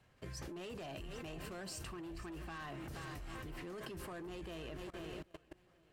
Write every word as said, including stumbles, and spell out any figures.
It's May Day, May first, twenty twenty-five. And if you're looking for a May Day, a May Day